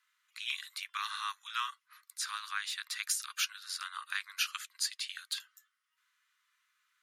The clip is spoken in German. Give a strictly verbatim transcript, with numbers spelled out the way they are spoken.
Die Baha'u'llah zahlreiche Textabschnitte seiner eigenen Schriften zitiert.